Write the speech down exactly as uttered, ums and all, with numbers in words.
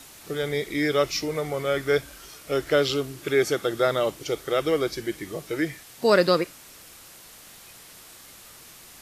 i računamo negde, kažem, tridesetak dana od početka radova da će biti gotovi. Pored ovih